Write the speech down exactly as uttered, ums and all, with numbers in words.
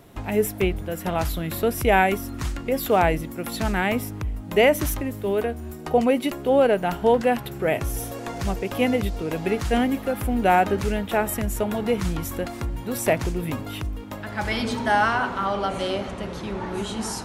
a respeito das relações sociais, pessoais e profissionais dessa escritora como editora da Hogarth Press, uma pequena editora britânica fundada durante a ascensão modernista do século vinte. Acabei de dar aula aberta aqui hoje